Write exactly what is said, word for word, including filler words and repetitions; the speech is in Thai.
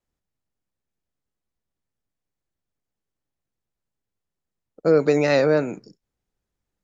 เออเป็นไงเพื่อน